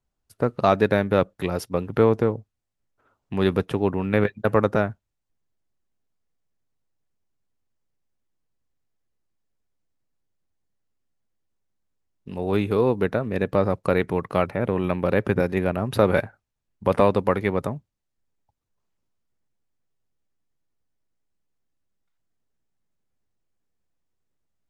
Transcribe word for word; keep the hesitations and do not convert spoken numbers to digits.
तक आधे टाइम पे आप क्लास बंक पे होते हो, मुझे बच्चों को ढूंढने भेजना पड़ता है। वही हो बेटा, मेरे पास आपका रिपोर्ट कार्ड है, रोल नंबर है, पिताजी का नाम सब है। बताओ तो, पढ़ के बताओ।